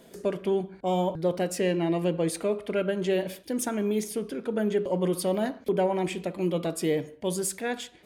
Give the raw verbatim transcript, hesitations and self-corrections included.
sportu o dotację na nowe boisko, które będzie w tym samym miejscu, tylko będzie obrócone. Udało nam się taką dotację pozyskać.